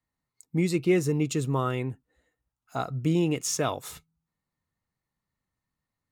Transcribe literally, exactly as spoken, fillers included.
Music is, in Nietzsche's mind, uh, being itself.